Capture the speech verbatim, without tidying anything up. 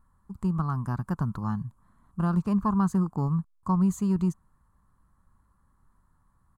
bukti melanggar ketentuan. Beralih ke informasi hukum, Komisi Yudisial